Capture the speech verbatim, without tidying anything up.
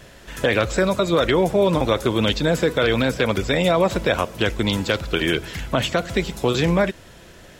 えー、学生の数は両方の学部のいちねん生からよねん生まで全員合わせてはっぴゃくにん弱という、まあ、比較的こじんまり